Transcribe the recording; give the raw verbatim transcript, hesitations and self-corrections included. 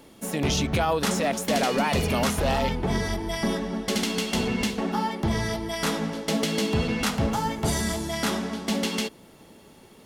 As soon as you go, the text that I write is gonna say.